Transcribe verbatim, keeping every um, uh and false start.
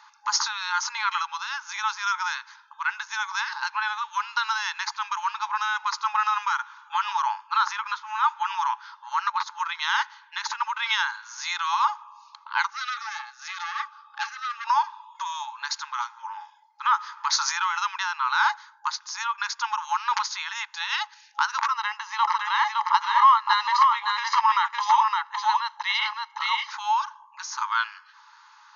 First ascending ஆர்டர்ல எழுதும்போது zero zero இருக்குது, அப்ப ரெண்டு ஜீரோ இருக்குது, அதுக்கு முன்னாடி இருக்குது ஒன் தானே நெக்ஸ்ட் நம்பர், ஒன்னுக்கு அப்புறம் ஃபர்ஸ்ட் நம்பர் என்ன நம்பர் ஒன் வரும், அதான் ஜீரோக்கு நெக்ஸ்ட் நம்பர் ஒன் வரும். ஒன்னை ஃபர்ஸ்ட் போடுறீங்க, நெக்ஸ்ட் என்ன போடுறீங்க ஜீரோ, அடுத்து என்ன இருக்குது ஜீரோ, அடுத்து என்ன பண்ணணும் டூ, நெக்ஸ்ட் நம்பர் அங்க போடணும். ஃபர்ஸ்ட் ஜீரோ எழுத முடியாதனால ஃபர்ஸ்ட் ஜீரோக்கு நெக்ஸ்ட் நம்பர் ஒன்னை ஃபர்ஸ்ட் எழுதிட்டு அதுக்கப்புறம் அந்த ரெண்டு ஜீரோ போடுறேன், அதுக்கப்புறம் அந்த next number two three four seven